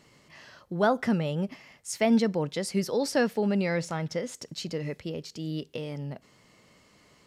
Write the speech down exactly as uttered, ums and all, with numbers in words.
welcoming Svenja Borges, who's also a former neuroscientist. She did her PhD in